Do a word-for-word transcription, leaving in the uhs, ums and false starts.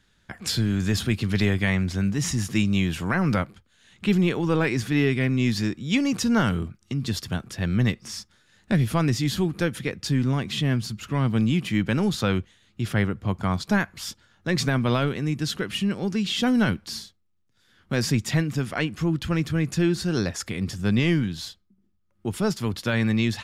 Back to This Week in Video Games, and this is the news roundup, giving you all the latest video game news that you need to know in just about ten minutes. Now, if you find this useful, don't forget to like, share and subscribe on YouTube and also your favourite podcast apps. Links down below in the description or the show notes. Well, it's the tenth of April twenty twenty-two, so let's get into the news. Well, first of all, today in the news,